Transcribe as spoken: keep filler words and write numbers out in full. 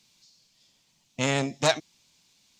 And that